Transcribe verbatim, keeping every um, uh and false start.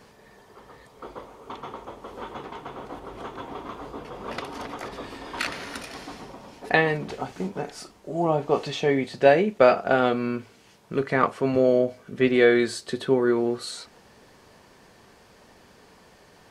And I think that's all I've got to show you today, but um, look out for more videos, tutorials,